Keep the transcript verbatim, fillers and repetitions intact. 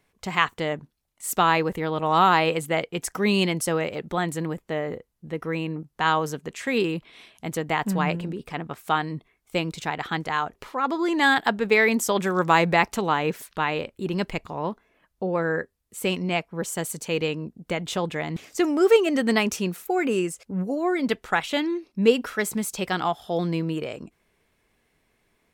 to have to spy with your little eye is that it's green, and so it, it blends in with the the green boughs of the tree, and so that's mm-hmm. why it can be kind of a fun thing to try to hunt out. Probably not a Bavarian soldier revived back to life by eating a pickle, or Saint Nick resuscitating dead children. So moving into the nineteen forties, war and depression made Christmas take on a whole new meaning.